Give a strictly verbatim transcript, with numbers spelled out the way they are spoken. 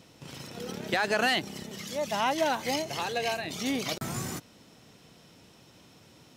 क्या कर रहे हैं? ये धार लगा रहे हैं। धार लगा रहे हैं जी।